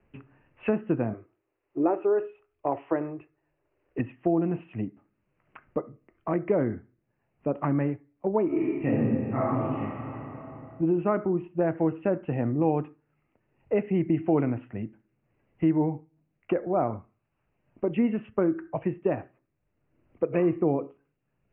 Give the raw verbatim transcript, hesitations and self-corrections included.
says to them, Lazarus, our friend, is fallen asleep, but I go that I may awake him. The disciples therefore said to him, Lord, if he be fallen asleep, he will get well. But Jesus spoke of his death, but they thought